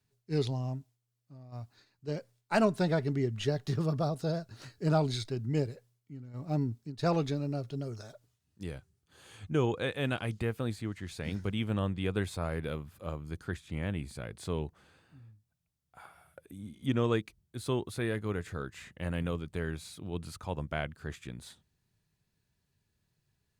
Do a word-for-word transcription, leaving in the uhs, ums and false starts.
Islam. Uh, that I don't think I can be objective about that, and I'll just admit it. You know, I'm intelligent enough to know that. Yeah. No, and I definitely see what you're saying, but even on the other side of, of the Christianity side, so, you know, like, so say I go to church, and I know that there's, we'll just call them bad Christians.